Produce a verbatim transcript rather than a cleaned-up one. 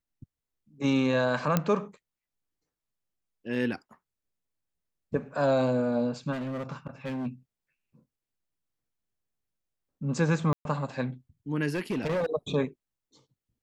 دي آه، حنان ترك. آه لا. تبقى اسمها ايه مرات احمد حلمي؟ نسيت اسم مرات احمد حلمي. منى زكي لا. هي ولا مش هي؟